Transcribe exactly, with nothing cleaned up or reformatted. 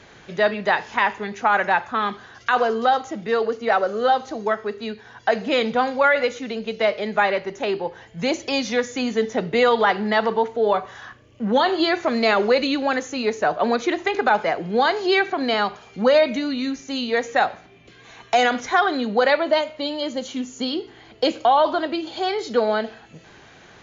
w w w dot catherine trotter dot com. I would love to build with you. I would love to work with you. Again, don't worry that you didn't get that invite at the table. This is your season to build like never before. One year from now, where do you want to see yourself? I want you to think about that. One year from now, where do you see yourself? And I'm telling you, whatever that thing is that you see, it's all going to be hinged on